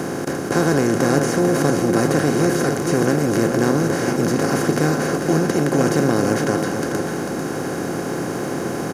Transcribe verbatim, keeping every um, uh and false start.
Parallel dazu fanden weitere Hilfsaktionen in Vietnam, in Südafrika und in Guatemala statt.